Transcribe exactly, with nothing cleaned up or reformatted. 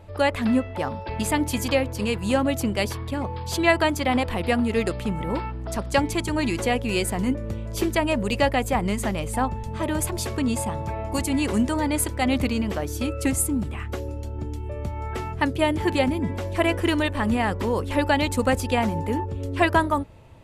과 당뇨병, 이상 지질혈증의 위험을 증가시켜 심혈관 질환의 발병률을 높이므로 적정 체중을 유지하기 위해서는 심장에 무리가 가지 않는 선에서 하루 삼십 분 이상 꾸준히 운동하는 습관을 들이는 것이 좋습니다. 한편 흡연은 혈액 흐름을 방해하고 혈관을 좁아지게 하는 등 혈관 건강